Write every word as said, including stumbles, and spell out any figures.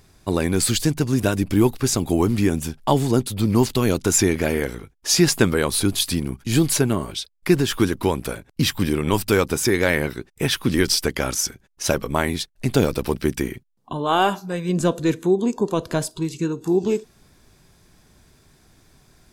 Além na sustentabilidade e preocupação com o ambiente, ao volante do novo Toyota C H R. Se esse também é o seu destino, junte-se a nós. Cada escolha conta. E escolher o novo Toyota C H R é escolher destacar-se. Saiba mais em toyota ponto pt. Olá, bem-vindos ao Poder Público, o podcast Política do Público.